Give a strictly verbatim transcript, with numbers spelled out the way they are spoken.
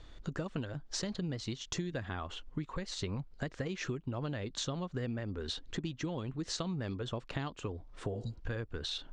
The governor sent a message to the House requesting that they should nominate some of their members to be joined with some members of council for the purpose.